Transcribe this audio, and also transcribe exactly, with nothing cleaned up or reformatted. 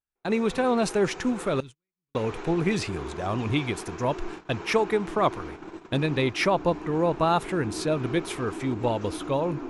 And he was telling us there's two fellas to pull his heels down when he gets the drop and choke him properly. And then they chop up the rope after and sell the bits for a few bauble skull.